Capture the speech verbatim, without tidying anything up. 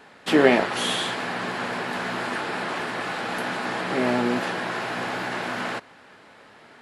Your amps. And